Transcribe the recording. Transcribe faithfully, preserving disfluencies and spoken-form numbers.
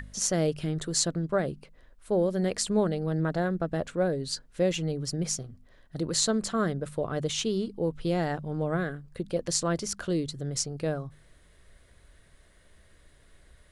Say came to a sudden break, for the next morning when Madame Babette rose, Virginie was missing, and it was some time before either she or Pierre or Morin could get the slightest clue to the missing girl.